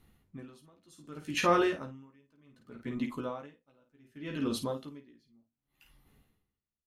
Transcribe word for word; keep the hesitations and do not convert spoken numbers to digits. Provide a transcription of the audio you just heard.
Nello smalto superficiale hanno un orientamento perpendicolare alla periferia dello smalto medesimo.